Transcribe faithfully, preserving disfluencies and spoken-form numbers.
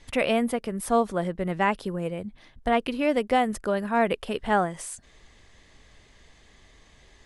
After Anzac and Suvla had been evacuated, but I could hear the guns going hard at Cape Helles.